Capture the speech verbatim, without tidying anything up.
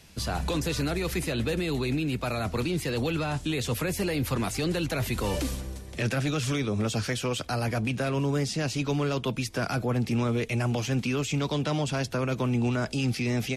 Concesionario oficial B M W Mini para la provincia de Huelva les ofrece la información del tráfico. El tráfico es fluido en los accesos a la capital onubense, así como en la autopista A cuarenta y nueve en ambos sentidos, y no contamos a esta hora con ninguna incidencia